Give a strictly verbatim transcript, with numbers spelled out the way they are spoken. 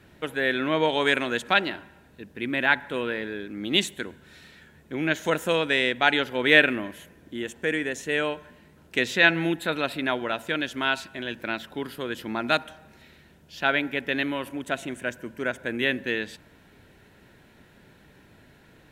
Del nuevo Gobierno de España, el primer acto del ministro, un esfuerzo de varios gobiernos, y espero y deseo que sean muchas las inauguraciones más en el transcurso de su mandato. Saben que tenemos muchas infraestructuras pendientes